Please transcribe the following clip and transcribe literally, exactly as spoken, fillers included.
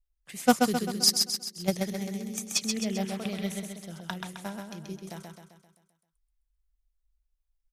Plus forte dose, l'adrénaline stimule à la fois les récepteurs alpha et bêta.